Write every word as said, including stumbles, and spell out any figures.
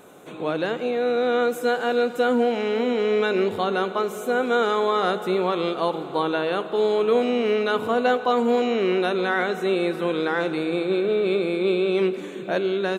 وَلَئِن سَأَلْتَهُم مَّنْ خَلَقَ السَّمَاوَاتِ وَالْأَرْضَ لَيَقُولُنَّ خَلَقَهُنَّ الْعَزِيزُ الْعَلِيمُ